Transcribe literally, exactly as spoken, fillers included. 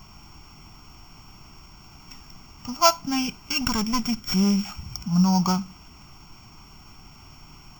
Платные игры для детей много.